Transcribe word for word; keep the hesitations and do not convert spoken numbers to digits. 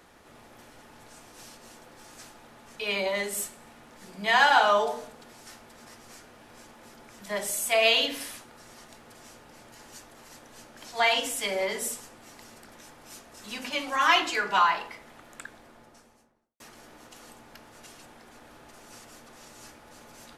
is know the safe places you can ride your bike.